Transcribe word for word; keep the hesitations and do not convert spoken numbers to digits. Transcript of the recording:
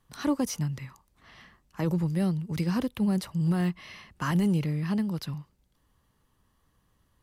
하루가 지난대요. 알고 보면 우리가 하루 동안 정말 많은 일을 하는 거죠.